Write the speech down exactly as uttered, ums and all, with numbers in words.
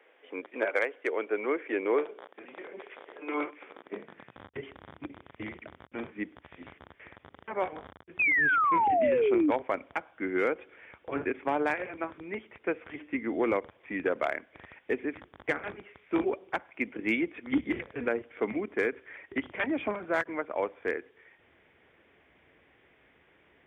in der Rechte unter null vier null null siebzig. Aber diese Sprüche, die schon drauf waren, abgehört und es war leider noch nicht das richtige Urlaubsziel dabei. Es ist gar nicht so abgedreht, wie ihr vielleicht vermutet. Ich kann ja schon mal sagen, was ausfällt.